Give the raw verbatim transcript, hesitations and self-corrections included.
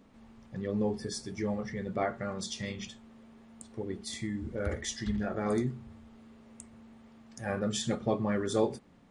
and you'll notice the geometry in the background has changed. It's probably too uh, extreme, that value. And I'm just going to plug my result